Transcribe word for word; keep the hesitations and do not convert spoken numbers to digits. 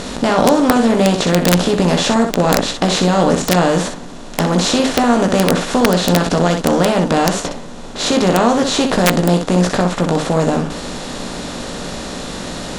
Now Old Mother Nature had been keeping a sharp watch, as she always does, and when she found that they were foolish enough to like the land best, she did all that she could to make things comfortable for them.